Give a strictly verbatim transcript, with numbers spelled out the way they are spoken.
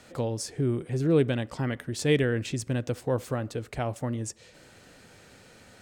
who has really been a climate crusader, and she's been at the forefront of California's